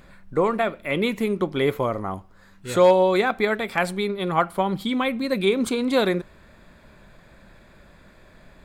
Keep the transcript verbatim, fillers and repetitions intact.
don't have anything to play for now. Yeah. So yeah, Piatek has been in hot form. He might be the game changer in